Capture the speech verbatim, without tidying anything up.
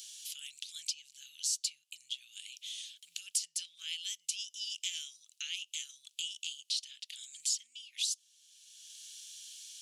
Find plenty of those to enjoy. Go to Delilah, D E L I L A H dot com and send me your